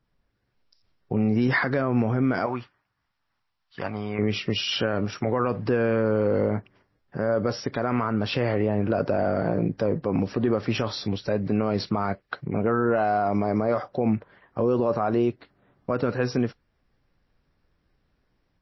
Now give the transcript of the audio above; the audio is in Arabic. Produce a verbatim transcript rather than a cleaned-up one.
وان دي حاجة مهمة قوي. يعني مش مش مش مجرد آه، آه، بس كلام عن مشاعر يعني، لا ده انت يبقى المفروض يبقى في شخص مستعد ان هو يسمعك من غير آه، ما ما يحكم او يضغط عليك وقت ما تحس ان